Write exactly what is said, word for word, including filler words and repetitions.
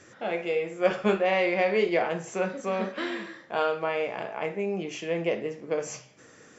okay so there you have it your answer so uh my I think you shouldn't get this because